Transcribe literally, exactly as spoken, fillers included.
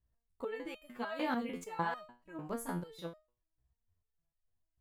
குழந்தைக்கு காயம் ஆகிடுச்சா? ரொம்ப சந்தோஷம்.